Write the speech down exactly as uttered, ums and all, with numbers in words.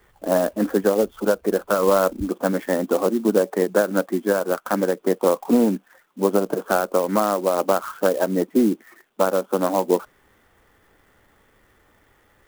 انفجارات صورت گرفته و گفته میشه انتحاری بوده که در نتیجه رقم را که تا کنون وزارت صحت عامه و بخش امنیتی بر رسانه ها گفت